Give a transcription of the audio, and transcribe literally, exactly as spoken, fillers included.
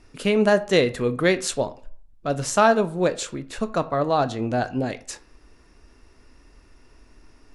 We came that day to a great swamp, by the side of which we took up our lodging that night.